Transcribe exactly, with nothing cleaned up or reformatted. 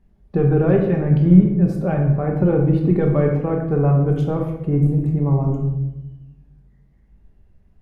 Der Bereich Energie ist ein weiterer wichtiger Beitrag der Landwirtschaft gegen den Klimawandel.